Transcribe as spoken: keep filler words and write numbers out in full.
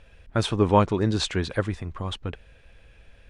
As for the vital industries, everything prospered.